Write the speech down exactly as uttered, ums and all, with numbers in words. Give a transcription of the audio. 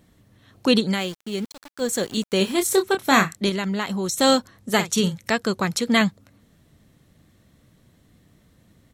Quy định này khiến cho các cơ sở y tế hết sức vất vả để làm lại hồ sơ, giải trình các cơ quan chức năng.